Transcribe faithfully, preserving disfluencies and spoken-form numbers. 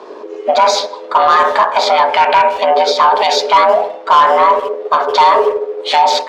This comarca is located in the southwestern corner of the U S